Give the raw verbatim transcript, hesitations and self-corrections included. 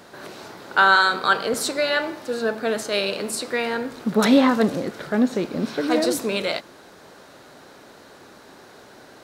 Um, on Instagram, there's an Apprentice Instagram. Why do you have an Apprentice Instagram? I just made it.